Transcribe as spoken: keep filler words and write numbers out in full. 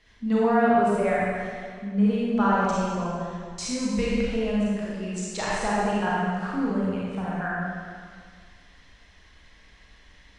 Nora was there, knitting by a table, two big pans and cookies just out of the oven cooling in front of her.